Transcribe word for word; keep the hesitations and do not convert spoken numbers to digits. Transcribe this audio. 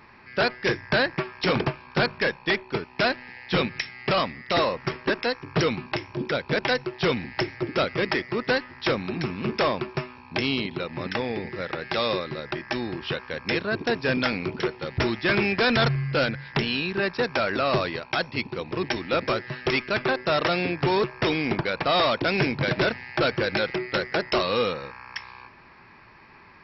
तक त चुम तक तिक त चुम तम तब त चुम तक त चुम तक तिक त चुम तम नील मनोहर जाल विदूषक निरत जनंकृत भुजंग नर्तन नीरज दलाय अधिक मृदुल विकट तरंगोत्तुंग ताटंक नर्तक नर्तक